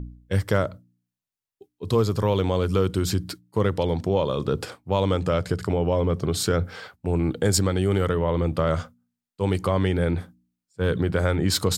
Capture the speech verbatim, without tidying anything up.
ehkä toiset roolimallit löytyy sitten koripallon puolelta. Et valmentajat, ketkä mä oon valmentanut siellä, mun ensimmäinen juniorivalmentaja Tomi Kaminen, se miten hän iskos